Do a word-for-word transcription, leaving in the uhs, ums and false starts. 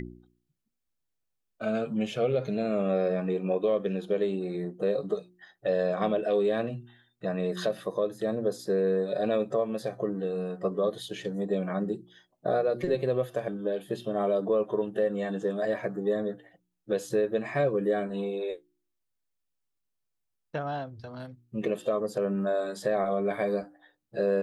أنا مش هقول لك إن أنا يعني الموضوع بالنسبة لي ضيق ض- آه، عمل قوي يعني يعني خف خالص يعني بس آه، أنا طبعا مسح كل آه، تطبيقات السوشيال ميديا من عندي. آه، لا كده كده بفتح ال- الفيس من على جوجل كروم تاني يعني زي ما أي حد بيعمل. بس آه، بنحاول يعني. تمام تمام. ممكن أفتحه مثلا آه، ساعة ولا حاجة.